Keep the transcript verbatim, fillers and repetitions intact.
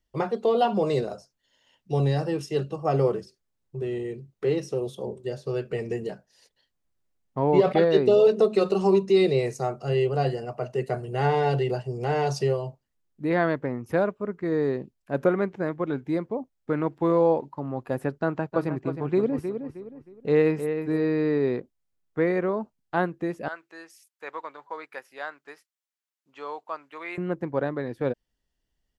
Más que todas las monedas, monedas de ciertos valores, de pesos o ya eso depende ya. Y Ok. aparte de todo esto, ¿qué otro hobby tienes, a- eh, Brian? Aparte de caminar, ir al gimnasio. Déjame pensar porque actualmente también por el tiempo, pues no puedo como que hacer tantas cosas en mis tiempos libres. Este, pero antes, antes, te puedo contar un hobby que hacía antes. Yo cuando yo viví en una temporada en Venezuela.